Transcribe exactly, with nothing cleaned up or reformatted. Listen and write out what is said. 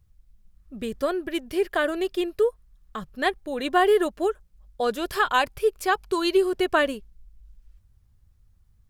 বেতন বৃদ্ধির কারণে কিন্তু আপনার পরিবারের ওপর অযথা আর্থিক চাপ তৈরি হতে পারে।